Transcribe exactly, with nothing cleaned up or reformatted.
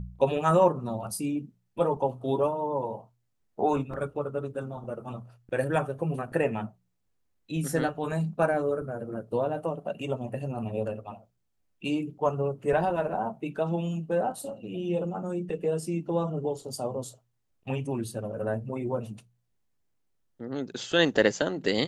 como un adorno, así, pero con puro, uy, no recuerdo ahorita el nombre, hermano, pero es blanco, es como una crema, y se Ujú. la pones para adornar toda la torta y lo metes en la nevera, hermano. Y cuando quieras agarrar, picas un pedazo y, hermano, y te queda así toda jugosa, sabrosa. Muy dulce, la verdad, es muy bueno. Mm, suena interesante, ¿eh?